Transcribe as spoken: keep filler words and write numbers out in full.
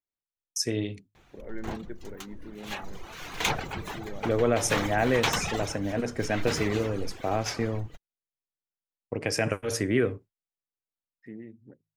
Sí. Probablemente por ahí pudieron haber recibido algo. Luego las señales, las señales que se han recibido del espacio, porque se han recibido. Sí,